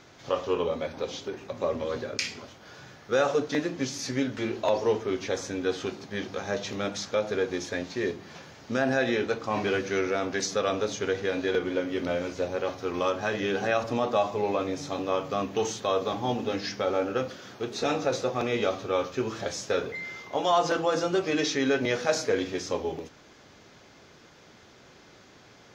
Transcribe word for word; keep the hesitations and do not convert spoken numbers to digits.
prokurorluq əməkdaşıdır, aparmağa gəlsinlər. Və yaxud gedib bir sivil bir Avropa ölkəsində bir həkimə, psixiatrə desən ki, mən hər yerdə kamera görürəm, restoranda çörək yeyəndə elə biləm yeməyimə zəhər atırlar, hər yer, həyatıma daxil olan insanlardan, dostlardan, hamıdan şübhələnirəm. Səni xəstəxanaya yatırar ki, bu xəstədir. Amma Azərbaycanda belə şeylər niyə xəstəlik hesab olunur?